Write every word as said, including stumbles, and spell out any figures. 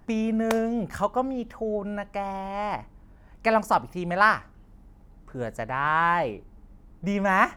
ปีหนึ่งเขาก็มีทุนนะแกแกลองสอบอีกทีไหมล่ะเผื่อจะได้ดีไหม